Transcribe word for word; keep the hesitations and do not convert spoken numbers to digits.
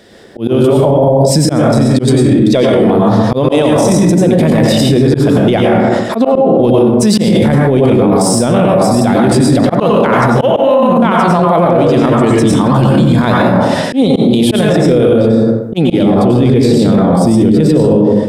我就说哦，事实上其实就是比较油嘛。他说没有，其实真的你看起来漆的就是很亮。他说我之前也看过一个老师啊，那老师来就是讲他都很大声，哦，大声超夸张，我以前他们觉得自己好像很厉害，因为你虽然是个命理老师，是一个信仰老师，有些时候